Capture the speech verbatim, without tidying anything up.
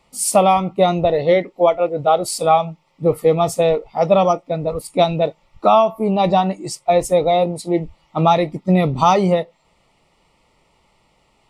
सलाम के अंदर हेड क्वार्टर जो दारुस्सलाम जो फेमस है हैदराबाद के अंदर, उसके अंदर काफ़ी न जाने इस ऐसे गैर मुस्लिम हमारे कितने भाई है